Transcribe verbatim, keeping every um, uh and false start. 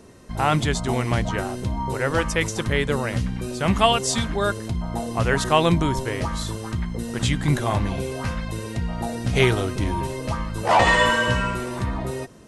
I'm just doing my job, whatever it takes to pay the rent. Some call it suit work, others call them booth babes. But you can call me Halo Dude.